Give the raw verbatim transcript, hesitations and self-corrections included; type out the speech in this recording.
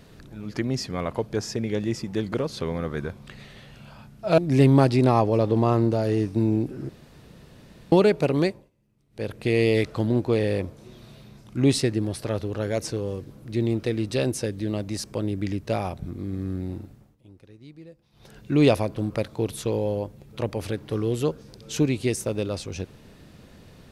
L'ultimissima, la coppia Senigalesi del Grosso, come la vede? Eh, le immaginavo la domanda. E, mh, onore per me, perché comunque lui si è dimostrato un ragazzo di un'intelligenza e di una disponibilità mh, incredibile. Lui ha fatto un percorso troppo frettoloso su richiesta della società.